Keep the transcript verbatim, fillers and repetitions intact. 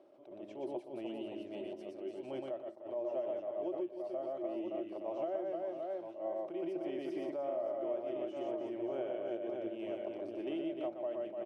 ничего, собственно, и не изменится. То есть мы как продолжали работать, так и продолжаем. В принципе, всегда говорили, что ВМВ — это не подразделение компании,